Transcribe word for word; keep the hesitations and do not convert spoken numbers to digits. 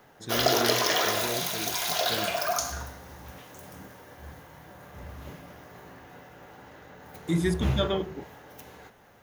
Y si he escuchado